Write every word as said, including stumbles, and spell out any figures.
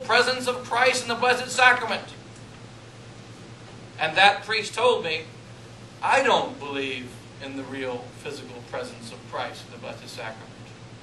presence of Christ in the Blessed Sacrament. And that priest told me, I don't believe in the real physical presence of Christ in the Blessed Sacrament.